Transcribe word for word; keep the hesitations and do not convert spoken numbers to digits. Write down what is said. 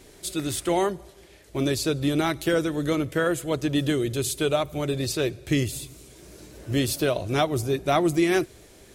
to the storm, when they said, do you not care that we're going to perish? What did he do? He just stood up and what did he say? Peace. Be still. And that was the, that was the answer.